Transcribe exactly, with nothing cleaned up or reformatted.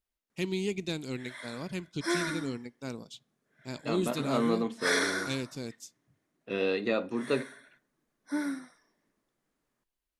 Hem iyiye giden örnekler var hem kötüye giden örnekler var. Yani o Ya ben yüzden abi anladım seni. evet evet. Ee, ya burada